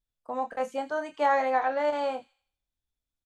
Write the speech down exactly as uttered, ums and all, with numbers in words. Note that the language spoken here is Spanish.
Como que siento de que agregarle